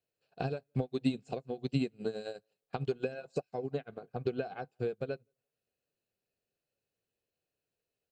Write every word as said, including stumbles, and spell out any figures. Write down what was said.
أهلك موجودين، صحابك موجودين، آآ الحمد لله بصحة ونعمة، الحمد لله قاعد في بلد